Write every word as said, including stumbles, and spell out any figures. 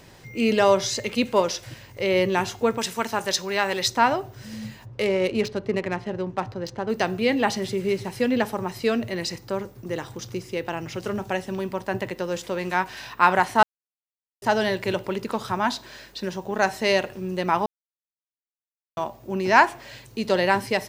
y los equipos en los cuerpos y fuerzas de seguridad del Estado, eh, y esto tiene que nacer de un pacto de Estado, y también la sensibilización y la formación en el sector de la justicia. Y para nosotros nos parece muy importante que todo esto venga abrazado en un Estado en el que los políticos jamás se nos ocurra hacer demagogia, unidad y tolerancia.